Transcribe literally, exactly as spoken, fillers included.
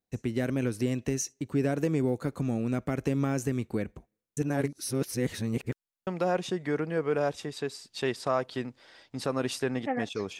cepillarme los dientes y cuidar de mi boca como una parte más de mi cuerpo. Her şey görünüyor, böyle her şey ses, şey sakin, insanlar işlerine gitmeye Evet. çalışıyor.